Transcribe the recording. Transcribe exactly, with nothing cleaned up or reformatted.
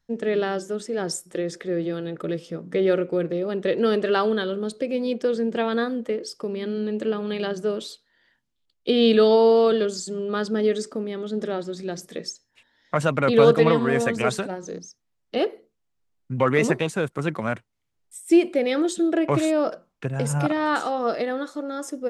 Entre las dos y las tres, creo yo, en el colegio, que yo recuerde. O entre, no, entre la una. Los más pequeñitos entraban antes, comían entre la una y las dos. Y luego los más mayores comíamos entre las dos y las tres. O sea, pero Y después de luego comer volvíais a teníamos dos clase. clases. ¿Eh? Volvíais a ¿Cómo? clase después de comer. Sí, teníamos un recreo. Es que era, Ostras. oh, era una jornada súper